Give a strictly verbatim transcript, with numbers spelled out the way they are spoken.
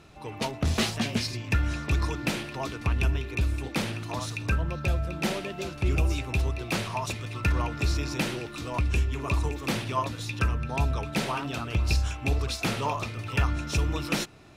We couldn't be bothered, man, you're making it fucking impossible. I'm about to murder these people. You don't even put them in hospital, bro. This isn't your cloth. You are cut from the opposite. You're a mongo, you and your mates. Muppets, the lot of them here. Someone's